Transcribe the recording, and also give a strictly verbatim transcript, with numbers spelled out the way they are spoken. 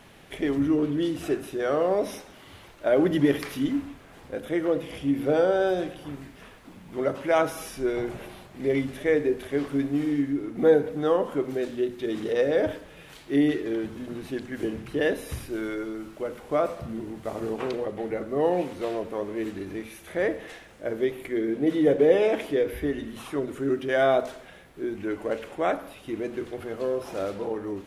Je crée aujourd'hui cette séance à Audiberti, un très grand écrivain qui, dont la place euh, mériterait d'être reconnue maintenant comme elle l'était hier, et euh, d'une de ses plus belles pièces, euh, Quat'Quat, nous vous parlerons abondamment, vous en entendrez des extraits, avec euh, Nelly Labert qui a fait l'édition de Feuilles au théâtre euh, de Quat'Quat, qui est maître de conférence à Bordeaux